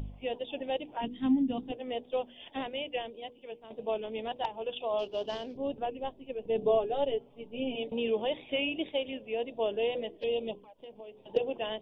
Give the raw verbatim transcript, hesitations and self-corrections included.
پیاده شدیم ولی از همون داخل مترو همه جمعیتی که به سمت بالا میومد در حال شعار دادن بود. ولی وقتی که به بالا رسیدیم نیروهای خیلی خیلی زیادی بالای مترو مفتاح وایساده بودن.